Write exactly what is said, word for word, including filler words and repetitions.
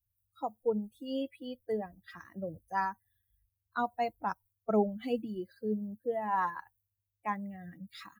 ขอบคุณที่พี่เตือนค่ะหนูจะเอาไปปรับปรุงให้ดีขึ้นเพื่อการงานค่ะ